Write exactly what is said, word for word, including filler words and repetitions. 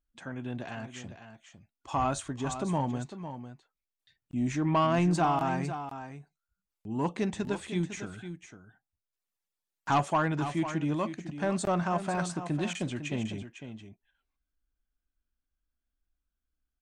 Turn it into action. It into action. Pause for just Pause a moment. Just a moment. Use your mind's, Use your mind's eye. eye. Look into the look future. Into the future. How far into the how future do you look? It depends on how fast the conditions are changing.